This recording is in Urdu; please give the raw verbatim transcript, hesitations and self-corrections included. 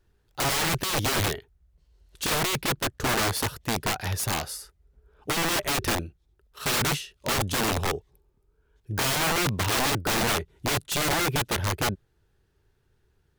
علامتیں یہ ہیں: چہرے کے پٹھوں میں سختی کا احساس، ان میں اینٹھن، خارش اور جلن ہو، گالوں میں بھاوے گلنے یا چیرنے کی طرح کے